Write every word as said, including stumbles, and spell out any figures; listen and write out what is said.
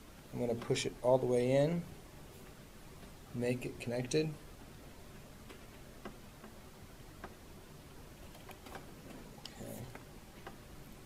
I'm going to push it all the way in, make it connected.